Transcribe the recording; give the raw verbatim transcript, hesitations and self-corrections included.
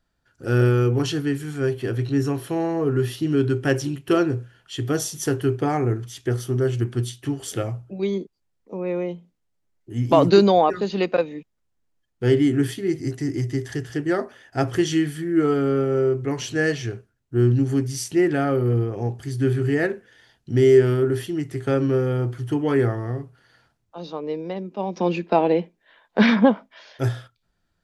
Euh, moi, j'avais vu avec, avec mes enfants le film de Paddington. Je sais pas si ça te parle, le petit personnage de Petit Ours là. Oui, oui, oui. Il, Bon, il deux était noms, bien. après je l'ai pas vu. Bah, il est- le film était, était très très bien. Après, j'ai vu euh, Blanche-Neige, le nouveau Disney là euh, en prise de vue réelle. Mais euh, le film était quand même euh, plutôt moyen, hein. Ah, j'en ai même pas entendu parler.